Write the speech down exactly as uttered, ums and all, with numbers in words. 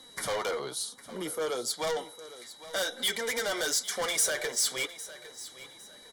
photos. How many photos? Well, uh, you can think of them as twenty second sweep.